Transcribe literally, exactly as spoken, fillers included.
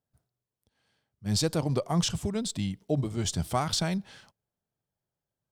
Men zet daarom de angstgevoelens, die onbewust en vaag zijn,